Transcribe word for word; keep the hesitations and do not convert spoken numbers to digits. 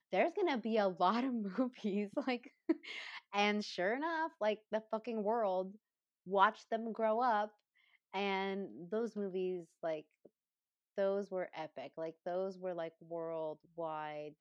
there's going to be a lot of movies. Like, and sure enough, like the fucking world watched them grow up. And those movies, like, those were epic. Like, those were like worldwide